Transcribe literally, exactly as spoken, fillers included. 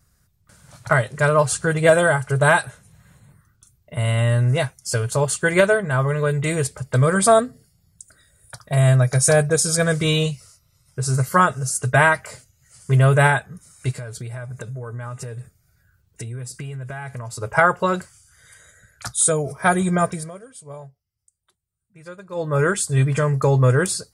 Alright, got it all screwed together after that. And yeah, so it's all screwed together. Now what we're going to go ahead and do is put the motors on. And like I said, this is going to be, this is the front, this is the back. We know that because we have the board mounted, the U S B in the back and also the power plug. So how do you mount these motors? Well, these are the gold motors, the Nubidrone gold motors,